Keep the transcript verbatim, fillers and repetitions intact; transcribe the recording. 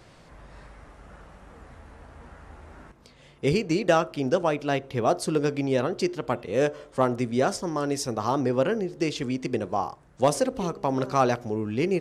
එහිදී ඩාර්ක් ඉන් ද white light හෙවත් සුළඟ ගිනි අරන් චිත්‍රපටය රන් දිව්‍යා සම්මානය සඳහා මෙවර නිර්දේශ වී තිබෙනවා. වසර පහක පමණ කාලයක් මුළුල්ලේ